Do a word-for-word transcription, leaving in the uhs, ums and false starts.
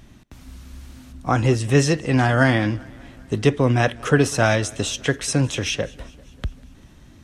On his visit in Iran, the diplomat criticized the strict censorship.